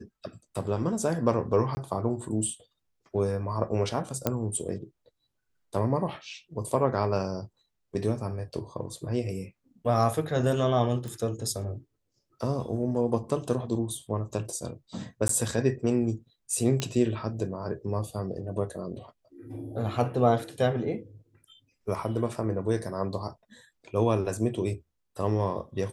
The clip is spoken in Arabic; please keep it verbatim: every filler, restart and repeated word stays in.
طب لما انا صحيح بر- بروح ادفع لهم فلوس ومع- ومش عارف اسالهم سؤال، طب ما اروحش واتفرج على فيديوهات على النت وخلاص، ما هي هي. وعلى فكرة ده اللي أنا عملته في تالتة ثانوي. اه، وبطلت اروح دروس وانا في ثالثه ثانوي، بس خدت مني سنين كتير لحد ما عرف ما افهم ان ابويا كان عنده حق. لحد ما عرفت تعمل إيه؟ لحد ما افهم ان ابويا كان عنده حق، اللي هو لازمته ايه طالما بياخد